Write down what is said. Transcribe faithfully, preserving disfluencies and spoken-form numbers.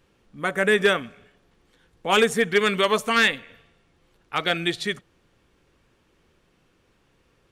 mechanism, policy driven व्यवस्थाएं अगर निश्चित